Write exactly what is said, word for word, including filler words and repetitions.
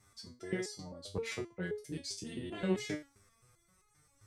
с эн пэ эс у нас большой проект есть, и я вообще